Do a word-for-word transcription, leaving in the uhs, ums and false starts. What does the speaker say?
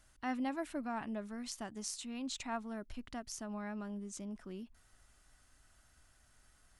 I have never forgotten a verse that this strange traveler picked up somewhere among the Zincli.